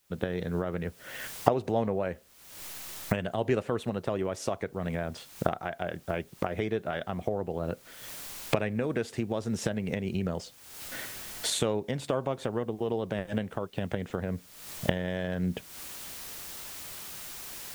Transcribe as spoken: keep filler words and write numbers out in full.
a day in revenue. I was blown away. And I'll be the first one to tell you I suck at running ads. I I, I, I hate it. I, I'm horrible at it. But I noticed he wasn't sending any emails. So in Starbucks, I wrote a little abandoned cart campaign for him. And